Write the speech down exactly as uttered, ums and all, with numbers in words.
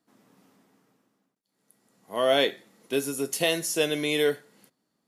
Alright, this is a ten centimeter